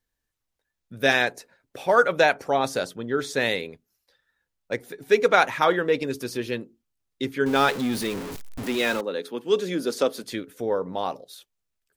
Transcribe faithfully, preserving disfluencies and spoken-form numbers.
that part of that process, when you're saying, like, th- think about how you're making this decision if you're not using the analytics. We'll, we'll just use a substitute for models.